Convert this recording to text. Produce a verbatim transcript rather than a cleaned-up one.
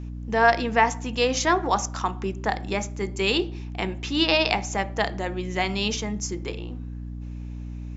The investigation was completed yesterday and P A accepted the resignation today.